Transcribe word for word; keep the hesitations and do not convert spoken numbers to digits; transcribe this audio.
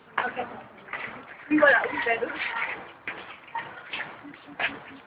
Ok. Voilà, oui,